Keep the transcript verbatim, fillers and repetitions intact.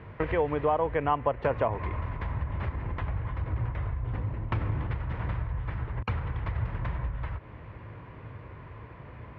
के उम्मीदवारों के नाम पर चर्चा होगी।